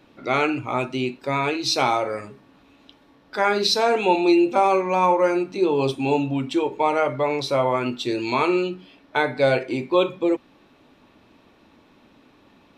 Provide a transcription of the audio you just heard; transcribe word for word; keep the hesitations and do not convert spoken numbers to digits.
kan hati kaisar. Kaisar meminta Laurentius membujuk para bangsawan Jerman agar ikut ber